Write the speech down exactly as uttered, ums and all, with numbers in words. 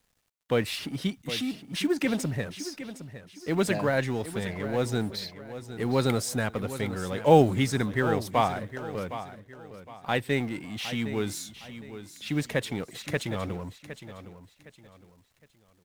But she he but she she, she was given some hints. She was given some hints. It was yeah. a gradual it thing. Was a gradual it wasn't thing. It wasn't it wasn't a snap of the finger like, "Oh, he's an Imperial oh, spy." An Imperial but spy. I think she I think was she was she was catching catching on to him. Catching on to him. Catching on to him.